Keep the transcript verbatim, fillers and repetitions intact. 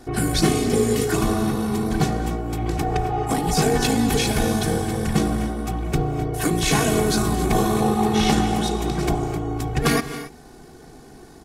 Whose name do you call when you're searching for shelter from the shadows on the wall?